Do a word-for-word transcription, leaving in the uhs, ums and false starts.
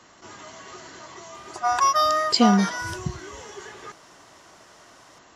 Тема.